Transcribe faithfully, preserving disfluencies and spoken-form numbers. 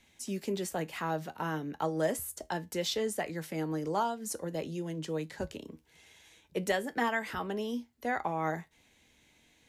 So you can just like have um, a list of dishes that your family loves or that you enjoy cooking. It doesn't matter how many there are.